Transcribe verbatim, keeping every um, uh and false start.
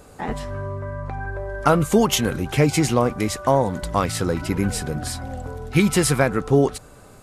Unfortunately, cases like this aren't isolated incidents. Heaters have had reports